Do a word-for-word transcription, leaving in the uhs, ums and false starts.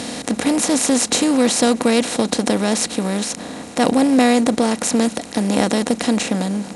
The princesses too were so grateful to the rescuers that one married the blacksmith and the other the countryman.